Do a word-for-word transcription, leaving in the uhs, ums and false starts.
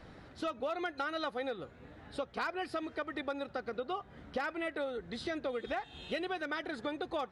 So government ನಾನಲ್ಲ final. So cabinet sub committee ಬಂದಿರತಕ್ಕಂಥದ್ದು, cabinet decision ತಗೊಂಡಿದೆ. Anyway the matter is going to court.